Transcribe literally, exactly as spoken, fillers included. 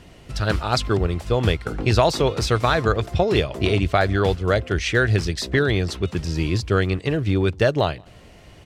Time Oscar-winning filmmaker. He's also a survivor of polio. The eighty-five-year-old director shared his experience with the disease during an interview with Deadline.